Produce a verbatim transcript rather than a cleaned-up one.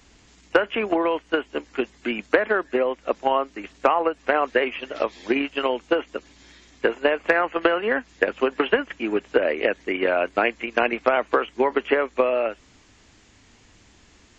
Such a world system could be better built upon the solid foundation of regional systems. Doesn't that sound familiar? That's what Brzezinski would say at the uh, nineteen ninety-five first Gorbachev uh,